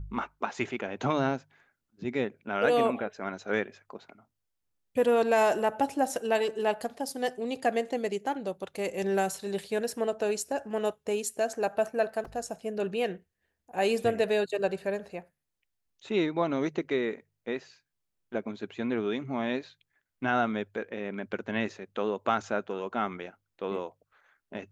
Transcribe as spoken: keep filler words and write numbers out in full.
más pacífica de todas. Así que la verdad que Pero, nunca se van a saber esas cosas, ¿no? pero la, la paz la, la- la alcanzas una- únicamente meditando, porque en las religiones monoteísta- monoteístas la paz la alcanzas haciendo el bien. Ahí es donde Sí. veo yo la diferencia. Sí, bueno, viste que es la concepción del budismo es nada me, per- eh, me pertenece, todo pasa, todo cambia, Sí. todo